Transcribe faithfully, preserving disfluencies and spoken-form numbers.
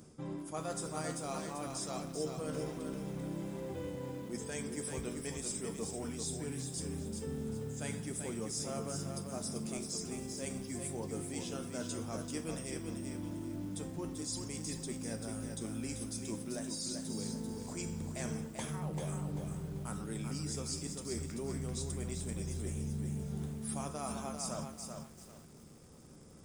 Father, tonight our hearts are open. We thank you for the ministry of the Holy Spirit. Thank you for your servant, Pastor Kingsley. Thank you for the vision that you have given him to put this meeting together, to lift, to bless, to equip, empower, and release us into a glorious twenty twenty-three. Father, our hearts are